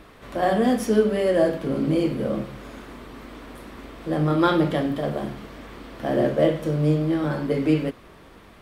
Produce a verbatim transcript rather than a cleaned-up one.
Para subir a tu nido, la mamá me cantaba, para ver tu niño donde vive.